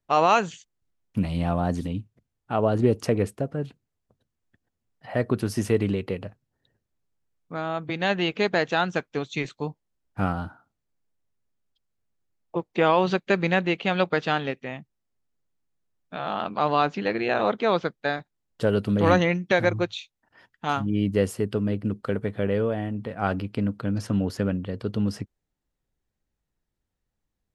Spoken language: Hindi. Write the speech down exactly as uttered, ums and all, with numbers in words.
आवाज। नहीं, आवाज नहीं। आवाज भी अच्छा गेस था, पर है कुछ उसी से रिलेटेड है। आ, बिना देखे पहचान सकते हो उस चीज को। हाँ। तो क्या हो सकता है बिना देखे हम लोग पहचान लेते हैं। आ, आवाज ही लग रही है यार, और क्या हो सकता है। चलो तुम्हें थोड़ा हिंट हिंट देता अगर हूँ कुछ। हाँ। कि जैसे तुम एक नुक्कड़ पे खड़े हो एंड आगे के नुक्कड़ में समोसे बन रहे हैं, तो तुम उसे